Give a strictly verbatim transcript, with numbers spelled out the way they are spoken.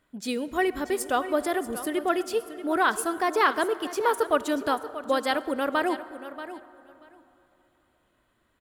ଯେଉଁଭଳି ଭାବେ ଷ୍ଟକ୍ ବଜାର ଭୁଶୁଡ଼ି ପଡ଼ିଛି, ମୋର ଆଶଙ୍କା ଯେ ଆଗାମୀ କିଛି ମାସ ପର୍ଯ୍ୟନ୍ତ ବଜାର ପୁନର୍ବାର